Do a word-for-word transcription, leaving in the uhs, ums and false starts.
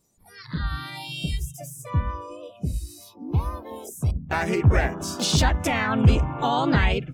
I hate rats. Shut down the all night